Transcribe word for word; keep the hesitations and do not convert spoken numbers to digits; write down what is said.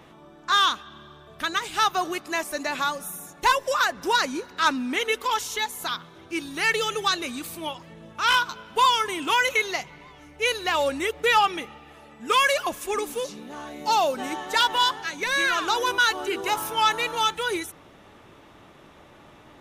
Ah, can I have a witness in the house? Tẹ́wọ́ àdúrà yìí, àmì ni kò ṣe sà. Ìlérí Olúwa lèyí fún ọ. Ah, bó rìn lórí ilẹ̀, ilẹ̀ ò ní gbé ọ mì. Lórí òfurufú, ò ní jábọ́. Ìrànlọ́wọ́ máa dìde fún ọ nínú ọdún yìí.